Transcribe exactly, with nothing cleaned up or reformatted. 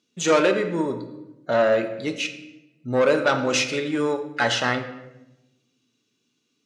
جالبی بود. یک مورد و مشکلی رو قشنگ